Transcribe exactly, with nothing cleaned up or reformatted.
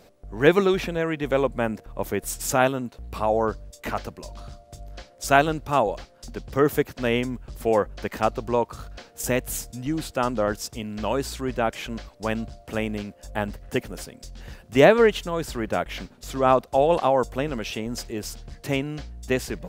revolutionary development of its Silent Power cutter block. Silent Power, the perfect name for the cutter block, sets new standards in noise reduction when planing and thicknessing. The average noise reduction throughout all our planer machines is ten decibel.